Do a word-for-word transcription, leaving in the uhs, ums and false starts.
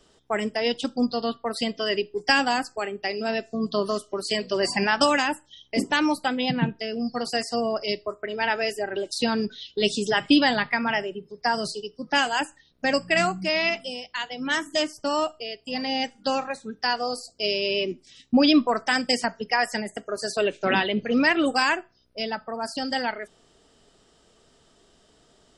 cuarenta y ocho punto dos por ciento de diputadas, cuarenta y nueve punto dos por ciento de senadoras. Estamos también ante un proceso eh, por primera vez de reelección legislativa en la Cámara de Diputados y Diputadas, pero creo que eh, además de esto eh, tiene dos resultados eh, muy importantes aplicados en este proceso electoral. En primer lugar, eh, la aprobación de la reforma